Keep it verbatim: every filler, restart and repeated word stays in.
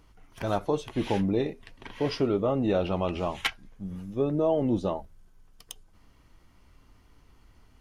Quand la fosse fut comblée, Fauchelevent dit à Jean Valjean: — Venons-nous-en.